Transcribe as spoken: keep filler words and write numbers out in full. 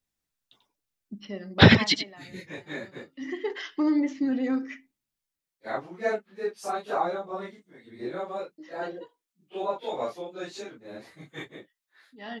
İçerim. Ben her şeyle yerim yani. Bunun bunun bir sınırı yok. Ya, burger bir de sanki ayran bana gitmiyor gibi geliyor ama yani dolapta o varsa onu da içerim yani. Yani